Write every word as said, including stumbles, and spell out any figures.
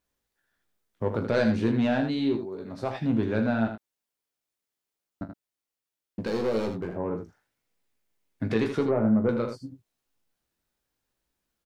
هو كان طالع من الجيم يعني ونصحني باللي انا. انت ايه رايك بالحوار ده؟ انت ليك خبره على المجال ده اصلا؟